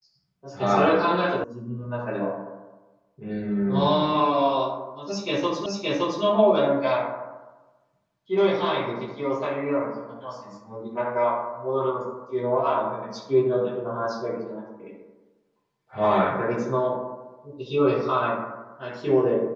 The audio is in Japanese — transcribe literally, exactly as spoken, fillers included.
確かにそれを考えたら自分の中では。うーん。ああ、まあ、確かにそっちの、確かにそっちの方がなんか、広い範囲で適用されるような気がしますね。その時間が戻るっていうのは、なんか地球上だけの話だけじゃなくて、なんはい。か別の、もっと広い範囲、はい規模で